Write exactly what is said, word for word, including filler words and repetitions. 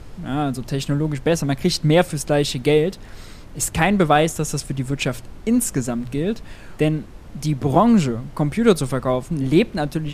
ja, also technologisch besser, man kriegt mehr fürs gleiche Geld, ist kein Beweis, dass das für die Wirtschaft insgesamt gilt, denn die Branche, Computer zu verkaufen, lebt natürlich